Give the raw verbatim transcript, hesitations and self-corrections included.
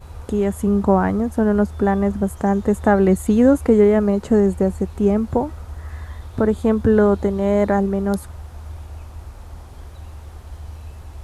aquí a cinco años. Son unos planes bastante establecidos que yo ya me he hecho desde hace tiempo. Por ejemplo, tener al menos